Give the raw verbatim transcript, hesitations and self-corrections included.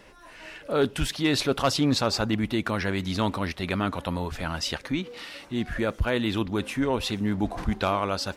Euh, tout ce qui est slot racing, ça, ça a débuté quand j'avais dix ans, quand j'étais gamin, quand on m'a offert un circuit. Et puis après, les autres voitures, c'est venu beaucoup plus tard. Là, ça